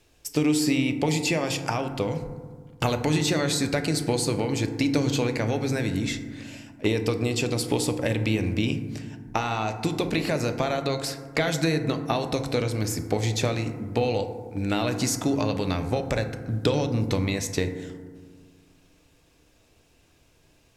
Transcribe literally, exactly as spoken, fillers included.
z ktorú si požičiavaš auto, ale požičiavaš si ju takým spôsobom, že ty toho človeka vôbec nevidíš. Je to niečo na spôsob Airbnb. A tuto prichádza paradox. Každé jedno auto, ktoré sme si požičali, bolo na letisku alebo na vopred dohodnutom mieste